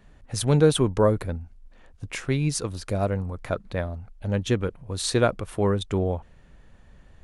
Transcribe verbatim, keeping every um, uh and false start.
His windows were broken, the trees of his garden were cut down, and a gibbet was set up before his door.